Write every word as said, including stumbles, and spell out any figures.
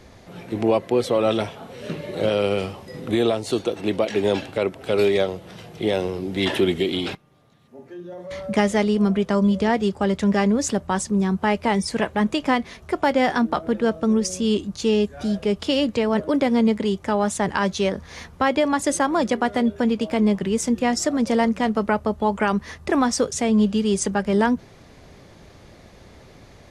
Ibu bapa seolah-olah uh, dia langsung tak terlibat dengan perkara-perkara yang yang dicurigai. Ghazali memberitahu media di Kuala Terengganu selepas menyampaikan surat pelantikan kepada empat puluh dua pengerusi J tiga K Dewan Undangan Negeri Kawasan Ajil. Pada masa sama, Jabatan Pendidikan Negeri sentiasa menjalankan beberapa program termasuk saingi diri sebagai langkah